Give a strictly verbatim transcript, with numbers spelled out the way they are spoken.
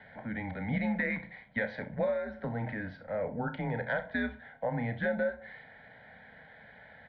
including the meeting date. Yes, it was. The link is uh, working and active on the agenda.